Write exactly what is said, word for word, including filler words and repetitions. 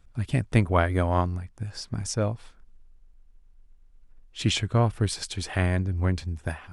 I can't think why I go on like this myself. She shook off her sister's hand and went into the house.